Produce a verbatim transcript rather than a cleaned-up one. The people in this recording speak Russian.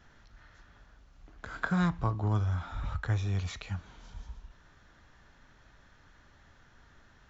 какая погода в козельске